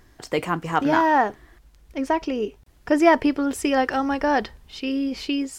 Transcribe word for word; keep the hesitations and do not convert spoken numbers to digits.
they can't be having yeah, that. Yeah, exactly. Because, yeah, people see like, oh my god, she she's